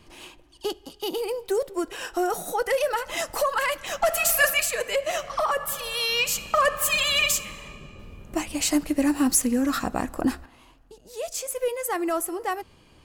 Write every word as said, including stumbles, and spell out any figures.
این, این دود بود. خدای من کمک، آتیش سوزی شده، آتیش آتیش. برگشتم که برم همسایه‌ها رو خبر کنم. یه چیزی بین زمین و آسمون دم